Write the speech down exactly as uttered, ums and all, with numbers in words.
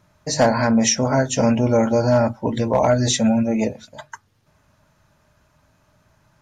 پسر هم به شوهر جان دلار دادن و پول با ارزشمند رو گرفتن.